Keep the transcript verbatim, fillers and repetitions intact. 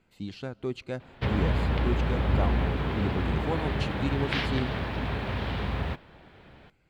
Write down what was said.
фиша точка ю эс точка ком или по телефону четыре восемь семь